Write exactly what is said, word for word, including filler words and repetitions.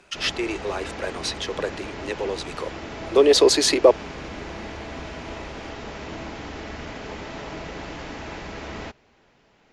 štyri live prenosy, čo predtým nebolo zvykom. Doniesol si si iba